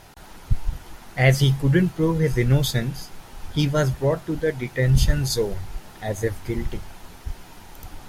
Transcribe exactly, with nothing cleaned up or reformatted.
As he couldn't prove his innocence, he was brought to the detention zone as if guilty.